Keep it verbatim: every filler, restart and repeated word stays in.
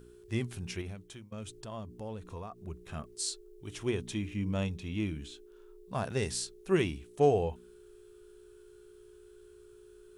The infantry have two most diabolical upward cuts, which we are too humane to use. Like this. Three, four.